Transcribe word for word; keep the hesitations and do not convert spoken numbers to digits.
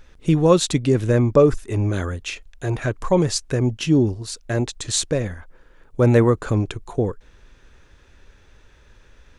He was to give them both in marriage, and had promised them jewels and to spare when they were come to court.